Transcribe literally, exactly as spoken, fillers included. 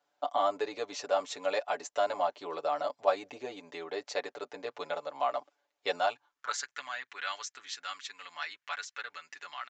ആന്തരിക വിശദാംശങ്ങളെ അടിസ്ഥാനമാക്കിയുള്ളതാണ് വൈദിക ഇന്ത്യയുടെ ചരിത്രത്തിന്റെ പുനർനിർമ്മാണം. എന്നാൽ പ്രസക്തമായ പുരാവസ്തു വിശദാംശങ്ങളുമായി പരസ്പര ബന്ധിതമാണ്.